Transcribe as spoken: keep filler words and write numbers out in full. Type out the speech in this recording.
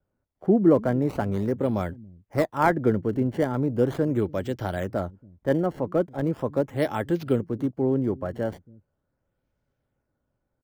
खूब लोकांनी सांगिल्लेप्रमाण हे आठ गणपतींचें आमी दर्शन घेवपाचें थारायता, तेन्ना फकत आनी फकत हे आठच गणपती पळोवन येवपाचें आसता.